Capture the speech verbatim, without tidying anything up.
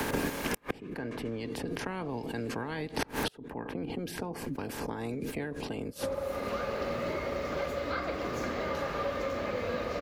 He continued to travel and write, supporting himself by flying airplanes.